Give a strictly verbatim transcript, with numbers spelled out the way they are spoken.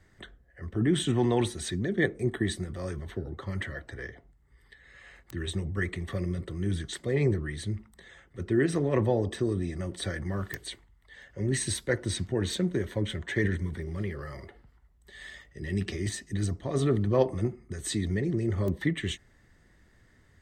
and producers will notice a significant increase in the value of a forward contract today. There is no breaking fundamental news explaining the reason, but there is a lot of volatility in outside markets, and we suspect the support is simply a function of traders moving money around. In any case, it is a positive development that sees many lean hog futures